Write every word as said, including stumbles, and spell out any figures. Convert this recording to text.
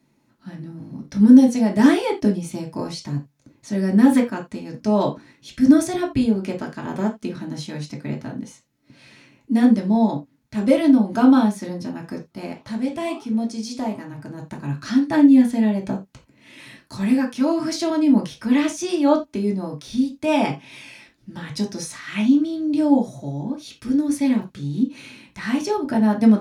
あの友達がダイエットに成功した。それがなぜかっていうと、ヒプノセラピーを受けたからだっていう話をしてくれたんです。なんでも食べるのを我慢するんじゃなくって、食べたい気持ち自体がなくなったから簡単に痩せられたって。これが恐怖症にも効くらしいよっていうのを聞いて、まあちょっと催眠療法、ヒプノセラピー大丈夫かな。でも